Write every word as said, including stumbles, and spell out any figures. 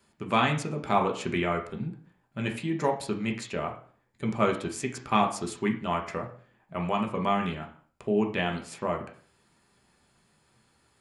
The vanes of the pallet should be opened and a few drops of mixture composed of six parts of sweet nitra and one of ammonia poured down its throat.